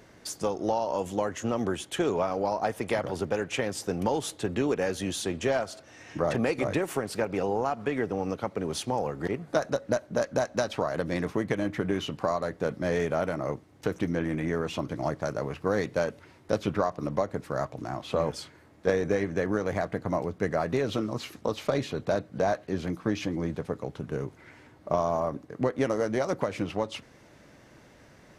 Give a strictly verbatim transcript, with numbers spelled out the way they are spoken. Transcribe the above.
It's the law of large numbers, too. Uh, while I think Apple's right. a better chance than most to do it, as you suggest, right, to make right. a difference, it's got to be a lot bigger than when the company was smaller. Agreed? That, that, that, that, that, that's right. I mean, if we could introduce a product that made, I don't know, fifty million a year or something like that, that was great. That, that's a drop in the bucket for Apple now. So yes. they, they, they really have to come up with big ideas. And let's, let's face it, that, that is increasingly difficult to do. Uh, what, you know, the other question is what's